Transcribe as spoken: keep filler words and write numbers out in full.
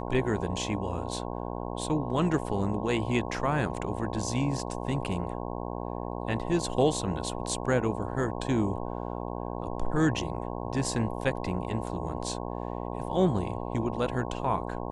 bigger than she was, so wonderful in the way he had triumphed over diseased thinking. And his wholesomeness would spread over her, too, a purging, disinfecting influence, if only he would let her talk.